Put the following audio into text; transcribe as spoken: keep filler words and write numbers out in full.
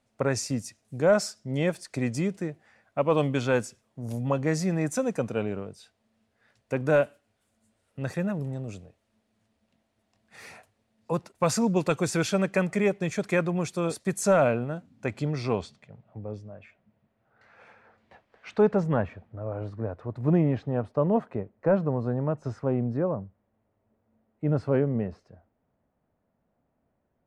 просить газ, нефть, кредиты, а потом бежать в магазины и цены контролировать, тогда нахрена вы мне нужны? Вот посыл был такой совершенно конкретный, четкий, я думаю, что специально таким жестким обозначен. Что это значит, на ваш взгляд? Вот в нынешней обстановке каждому заниматься своим делом и на своем месте.